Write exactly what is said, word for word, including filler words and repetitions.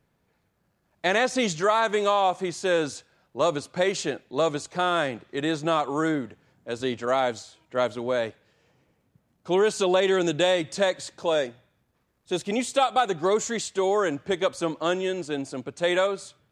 And as he's driving off, he says, love is patient, love is kind, it is not rude, as he drives, drives away. Clarissa later in the day texts Clay, says, can you stop by the grocery store and pick up some onions and some potatoes?